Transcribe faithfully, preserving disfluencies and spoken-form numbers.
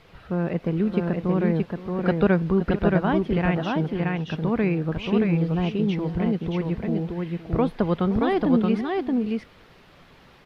Это люди, которые, люди, которые, у которых был преподаватель, преподаватель раньше, который вообще который не знает ничего про методику. Просто вот он знает, вот он знает английский.